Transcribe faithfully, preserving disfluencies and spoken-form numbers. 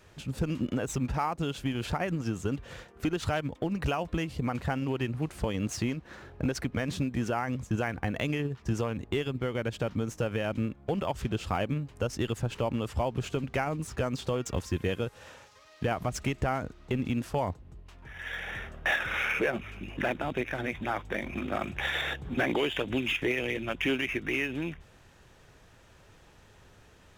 finden es sympathisch, wie bescheiden sie sind. Viele schreiben, unglaublich, man kann nur den Hut vor ihnen ziehen. Und es gibt Menschen, die sagen, sie seien ein Engel, sie sollen Ehrenbürger der Stadt Münster werden. Und auch viele schreiben, dass ihre verstorbene Frau bestimmt ganz, ganz stolz auf sie wäre. Ja, was geht da in ihnen vor? Ja, da darf ich gar nicht nachdenken. Mein größter Wunsch wäre natürlich gewesen,